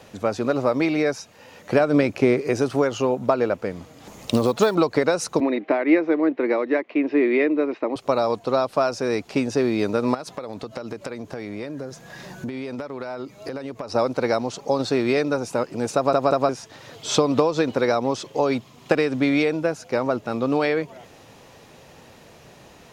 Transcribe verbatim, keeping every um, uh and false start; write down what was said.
Satisfacción de las familias, créanme que ese esfuerzo vale la pena. Nosotros en Bloqueras Comunitarias hemos entregado ya quince viviendas, estamos para otra fase de quince viviendas más, para un total de treinta viviendas. Vivienda rural, el año pasado entregamos once viviendas, en esta fase son doce, entregamos hoy tres viviendas, quedan faltando nueve.